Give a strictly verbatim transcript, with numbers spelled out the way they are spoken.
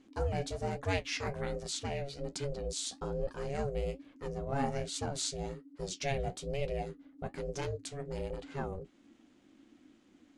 only to their great chagrin the slaves in attendance on Ione and the worthy Saucia, as jailer to Media, were condemned to remain at home.